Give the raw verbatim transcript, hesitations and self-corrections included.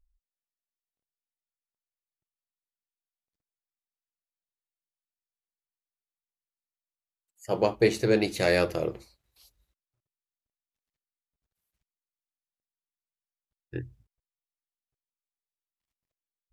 Sabah beşte ben hikaye atardım. Hı.